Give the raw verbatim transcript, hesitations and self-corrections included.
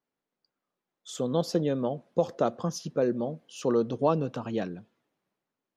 Son enseignement porta principalement sur le droit notarial.